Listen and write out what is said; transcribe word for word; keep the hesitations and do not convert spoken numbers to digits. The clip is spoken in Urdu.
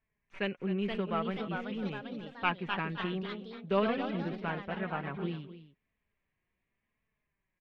سن انیس سو باون عیسوی میں پاکستان ٹیم دورہ ہندوستان پر روانہ ہوئی۔